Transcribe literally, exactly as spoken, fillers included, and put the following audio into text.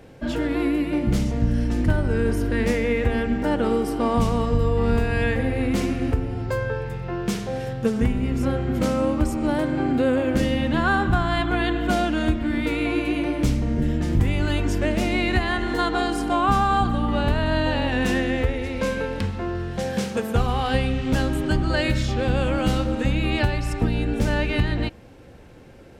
Trees, colors fade and petals fall away. The leaves unfurl with splendor in a vibrant verdigris. Feelings fade and lovers fall away. The thawing melts the glacier of the ice queen's agony.